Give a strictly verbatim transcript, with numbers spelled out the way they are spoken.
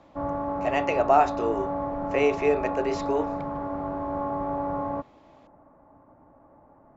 Can I take a bus to Fairfield Methodist School?